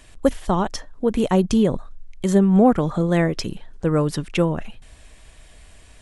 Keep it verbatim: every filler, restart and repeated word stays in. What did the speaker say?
With thought, what the ideal is immortal hilarity, the rose of joy.